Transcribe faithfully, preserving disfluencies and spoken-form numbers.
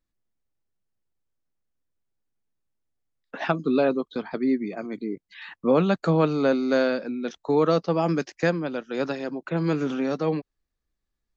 الحمد لله يا دكتور حبيبي، عامل ايه؟ بقول لك هو ال- ال- ال- الكورة طبعا بتكمل الرياضة، هي مكمل الرياضة